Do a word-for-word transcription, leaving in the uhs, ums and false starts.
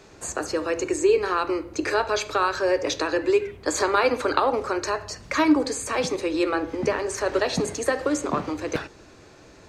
Was wir heute gesehen haben, die Körpersprache, der starre Blick, das Vermeiden von Augenkontakt, kein gutes Zeichen für jemanden, der eines Verbrechens dieser Größenordnung verdächtigt.